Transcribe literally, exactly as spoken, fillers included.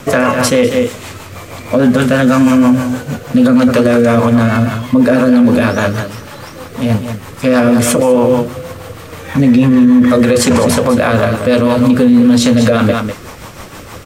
Kasi although talagang nagangad talaga ako na mag-aral ng mag-aral. Ayan. Kaya gusto ko naging aggressive ako sa pag-aral pero hindi ko naman siya nagamit.